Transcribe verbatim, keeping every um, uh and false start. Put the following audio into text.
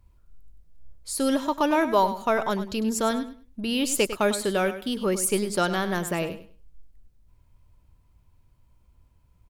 চোলসকলৰ বংশৰ অন্তিমজন বীৰ শেখৰ চোলৰ কি হৈছিল জনা নাযায়।